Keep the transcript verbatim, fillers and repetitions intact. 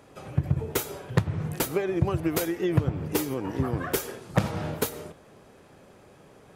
Very, it must be very even, even, even.